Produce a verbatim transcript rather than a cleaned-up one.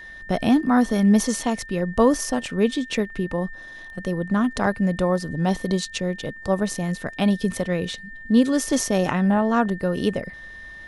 But Aunt Martha and Missus Saxby are both such rigid church people that they would not darken the doors of the Methodist Church at Plover Sands for any consideration. Needless to say, I am not allowed to go either.